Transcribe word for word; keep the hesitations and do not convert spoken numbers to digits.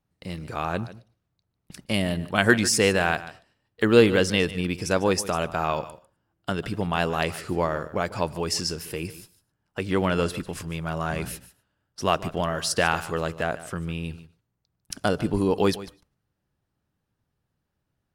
in God. And when I heard you say that, it really resonated with me because I've always thought about uh, the people in my life who are what I call voices of faith. Like you're one of those people for me in my life. There's a lot of people on our staff who are like that for me. Uh, the people who always